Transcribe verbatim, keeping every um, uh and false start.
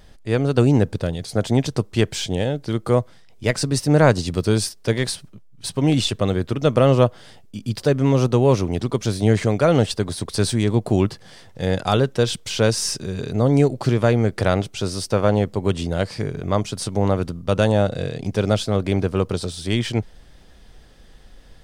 Ja bym zadał inne pytanie, to znaczy nie czy to pieprznie, tylko jak sobie z tym radzić, bo to jest, tak jak wspomnieliście panowie, trudna branża i, i tutaj bym może dołożył, nie tylko przez nieosiągalność tego sukcesu i jego kult, ale też przez, no nie ukrywajmy, crunch, przez zostawanie po godzinach. Mam przed sobą nawet badania International Game Developers Association,